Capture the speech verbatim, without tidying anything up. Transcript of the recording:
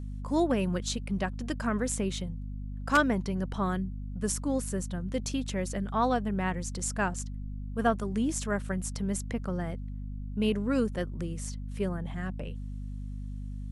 cool way in which she conducted the conversation, commenting upon the school system, the teachers, and all other matters discussed, without the least reference to Miss Picolet, made Ruth, at least, feel unhappy.